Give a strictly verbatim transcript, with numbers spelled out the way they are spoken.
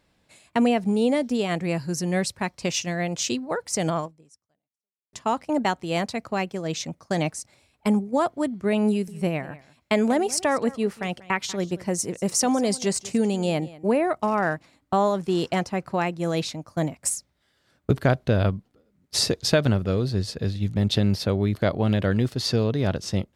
And we have Nina D'Andrea, who's a nurse practitioner, and she works in all of these clinics, talking about the anticoagulation clinics and what would bring you there. And let me start with you, Frank, actually, because if, if someone is just tuning in, where are all of the anticoagulation clinics? We've got uh, six, seven of those, as, as you've mentioned. So we've got one at our new facility out at Saint